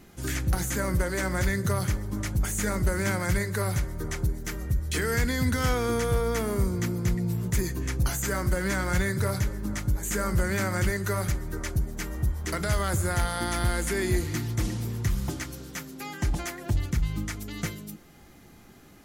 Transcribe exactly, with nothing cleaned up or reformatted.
Asiambe mia maninko, asiambe mia maninko. You and him go. Asiambe mia maninko, asiambe mia maninko. Adawaza say.